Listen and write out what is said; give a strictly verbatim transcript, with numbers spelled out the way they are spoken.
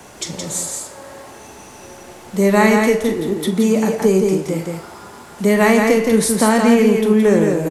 The right to, to be updated, the right to study and to learn.